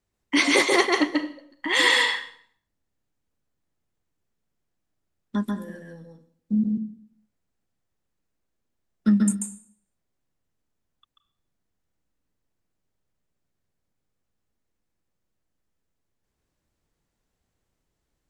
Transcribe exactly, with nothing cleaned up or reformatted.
まず、うん、うん、